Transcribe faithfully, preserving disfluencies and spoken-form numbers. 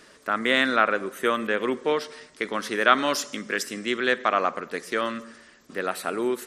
También la reducción de grupos, que consideramos imprescindible para la protección de la salud